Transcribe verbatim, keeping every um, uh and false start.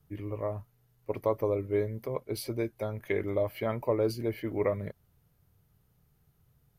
il Ra, portata dal vento, e sedette anch'ella a fianco all'esile figura nera.